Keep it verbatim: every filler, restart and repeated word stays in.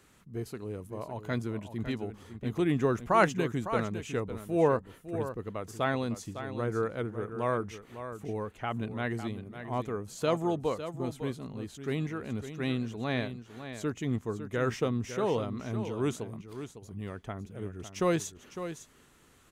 basically of uh, all kinds of interesting people, of interesting including George Projnik, who's been on the show before for his book about silence. He's a writer, editor at large for Cabinet Magazine, author of several books, most recently Stranger in a Strange Land, Searching for Gershom Scholem and Jerusalem. It's the New York Times Editor's Choice.